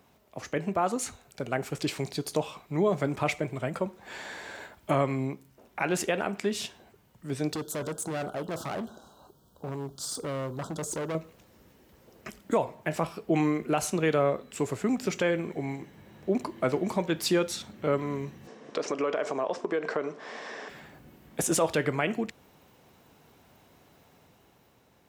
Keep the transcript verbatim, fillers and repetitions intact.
auf Spendenbasis, denn langfristig funktioniert es doch nur, wenn ein paar Spenden reinkommen. Ähm, alles ehrenamtlich. Wir sind jetzt seit letztem Jahr ein eigener Verein und äh, machen das selber. Ja, einfach um Lastenräder zur Verfügung zu stellen, um un- also unkompliziert, ähm, dass man die Leute einfach mal ausprobieren können. Es ist auch der Gemeingut.